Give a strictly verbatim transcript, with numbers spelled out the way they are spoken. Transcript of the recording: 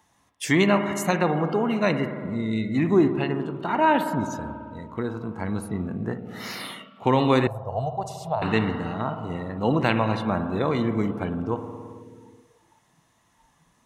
주인하고 같이 살다 보면 또 우리가 이제 일구일팔이면 좀 따라할 수는 있어요. 예, 그래서 좀 닮을 수 있는데 그런 거에 대해서 너무 꽂히시면 안 됩니다. 예, 너무 닮아가시면 안 돼요. 일구일팔님도.